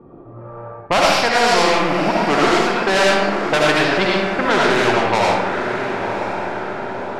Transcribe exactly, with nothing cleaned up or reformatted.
Waschkeller sollten gut belüftet werden, damit es nicht Schimmelbildung kommt.